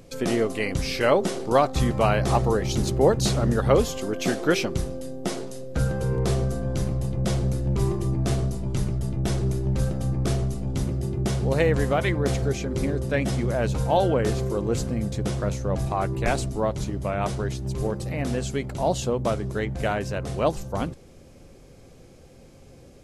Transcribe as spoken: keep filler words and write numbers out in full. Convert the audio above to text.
Video Game Show, brought to you by Operation Sports. I'm your host, Richard Grisham. Well, hey everybody, Rich Grisham here. Thank you as always for listening to the Press Row Podcast, brought to you by Operation Sports, and this week also by the great guys at Wealthfront.